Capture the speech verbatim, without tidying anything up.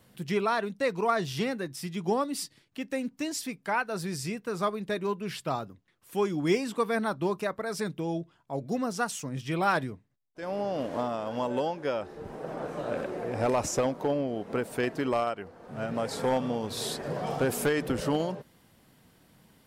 De Hilário integrou a agenda de Cid Gomes, que tem intensificado as visitas ao interior do estado. Foi o ex-governador que apresentou algumas ações de Hilário. Tem um, uma, uma longa é, relação com o prefeito Hilário, né? Nós fomos prefeito juntos.